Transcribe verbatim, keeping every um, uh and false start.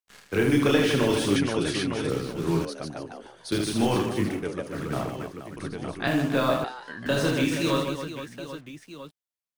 Revenue collection also collection the role has come down. So it's more into development now. And uh, does a D C also